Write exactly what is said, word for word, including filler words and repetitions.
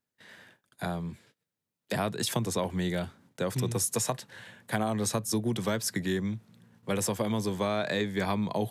Ähm, ja, ich fand das auch mega, der Auftritt. Mhm. Das, das hat, keine Ahnung, das hat so gute Vibes gegeben, weil das auf einmal so war, ey, wir haben auch